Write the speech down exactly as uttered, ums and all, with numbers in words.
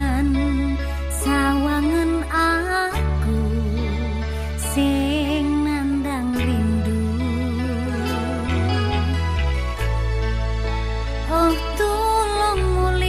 Sawangan aku sing nandang rindu. Oh tulung muli